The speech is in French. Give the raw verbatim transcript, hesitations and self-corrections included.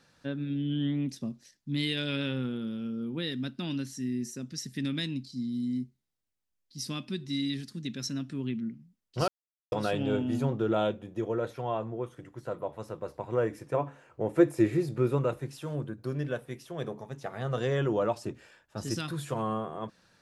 Euh, c'est pas grave. Mais euh, ouais, maintenant, on a ces, c'est un peu ces phénomènes qui, qui sont un peu des, je trouve, des personnes un peu horribles. Qui Ouais, on a une vision sont. de la, de- des relations amoureuses, parce que du coup, ça, parfois, ça passe par là, et cetera. Où en fait, c'est juste besoin d'affection ou de donner de l'affection, et donc en fait, il n'y a rien de réel, ou alors c'est enfin, C'est c'est tout ça. sur un,